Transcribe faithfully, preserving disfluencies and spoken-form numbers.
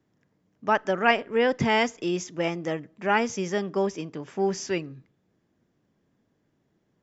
but the right real test is when the dry season goes into full swing